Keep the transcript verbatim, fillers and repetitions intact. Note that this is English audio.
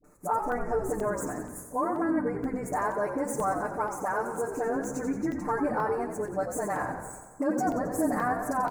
offering hooks endorsements, or run a reproduced ad like this one across thousands of shows to reach your target audience with Libsyn Ads. Go to libsyn ads dot